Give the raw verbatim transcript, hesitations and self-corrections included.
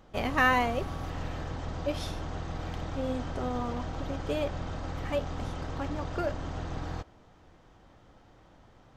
えはい。よし。えーとこれではいここに置く。